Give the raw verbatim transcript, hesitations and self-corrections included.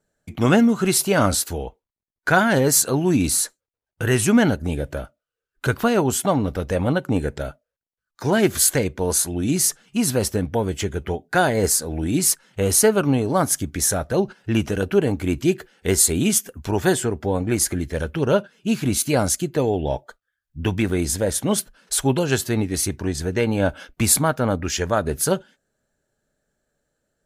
Обикновено християнство. К С Луис. Резюме на книгата. Каква е основната тема на книгата? Клайв Стейпълс Луис, известен повече като К С Луис, е северноирландски писател, литературен критик, есеист, професор по английска литература и християнски теолог. Добива известност с художествените си произведения «Писмата на душевадеца»,